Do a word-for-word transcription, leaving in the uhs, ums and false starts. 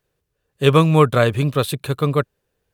ଏବଂ ମୋ ଡ୍ରାଇଭିଂ ପ୍ରଶିକ୍ଷକଙ୍କ